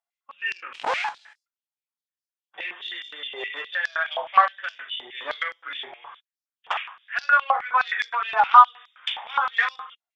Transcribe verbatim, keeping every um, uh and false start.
How far is that? Hello everybody, people in the house.